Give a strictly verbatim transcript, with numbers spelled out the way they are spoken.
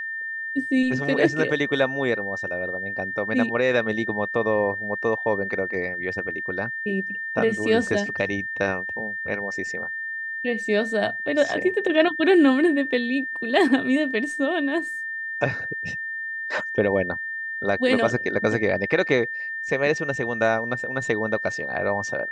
Es, Sí, un- pero es es una que película muy hermosa, la verdad, me encantó. Me sí, enamoré de Amélie como todo, como todo joven, creo que vio esa película. sí, pre- Tan dulce preciosa, su carita, fu, hermosísima. preciosa. Pero a ti Sí, te tocaron puros nombres de películas, a mí de personas. pero bueno, la, la Bueno, cosa es que, la cosa es que gane. Creo que se merece una segunda, una, una segunda ocasión. A ver, vamos a ver.